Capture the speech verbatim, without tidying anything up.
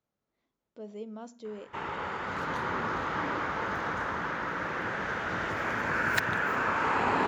But they must do it.